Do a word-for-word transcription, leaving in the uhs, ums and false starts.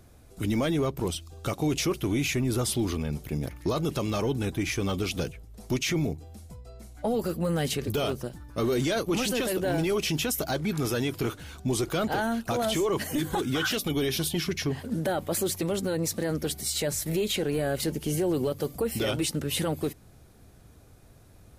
Внимание, вопрос. Какого черта вы еще не заслуженные, например? Ладно, там народное, это еще надо ждать. Почему? О, как мы начали, да. Круто. Я очень часто, тогда... Мне очень часто обидно за некоторых музыкантов, а, актеров. И, я, честно говоря, сейчас не шучу. Да, послушайте, можно, несмотря на то, что сейчас вечер, я все-таки сделаю глоток кофе. Да. Обычно по вечерам кофе